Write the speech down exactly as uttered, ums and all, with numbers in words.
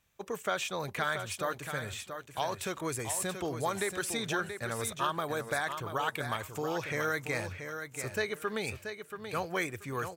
Professional and kind from start to finish. All it took was a simple one-day procedure, and I was on my way back to rocking my full hair again. So take it from me. Don't wait if you are